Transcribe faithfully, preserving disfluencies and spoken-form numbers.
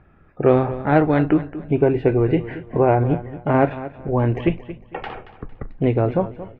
Raw are one two निकालिसकेपछि अब हामी are one three निकाल्छौं।